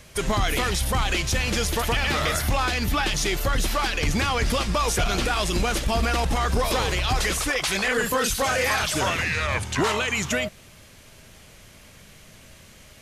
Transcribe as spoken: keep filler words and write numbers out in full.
The party. First Friday changes forever. forever. It's Fly and Flashy First Fridays now at Club Boca, seven thousand West Palmetto Park Road. Friday, August sixth, and every first Friday after. Friday after. Where ladies drink